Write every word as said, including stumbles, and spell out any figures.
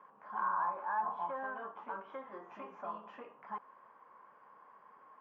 I, I'm sure, I'm sure the C C